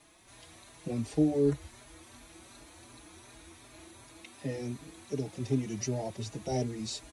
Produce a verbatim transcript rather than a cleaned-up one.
one four, and it'll continue to drop as the batteries